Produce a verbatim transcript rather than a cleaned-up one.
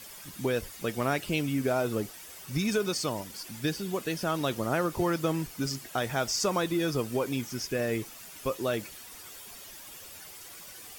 with, like, when I came to you guys, like, these are the songs. This is what they sound like when I recorded them. This is, I have some ideas of what needs to stay, but, like,